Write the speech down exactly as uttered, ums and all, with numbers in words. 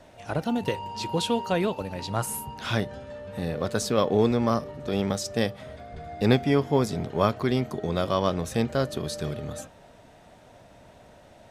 改めて自己紹介をお願いします。はい、えー、私は大沼と言いまして エヌピーオー 法人のワークリンク女川のセンター長をしております。